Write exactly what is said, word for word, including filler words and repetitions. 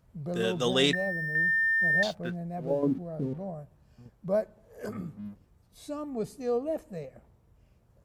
below the, the late Avenue had happened, and that was before I was born. But some was still left there.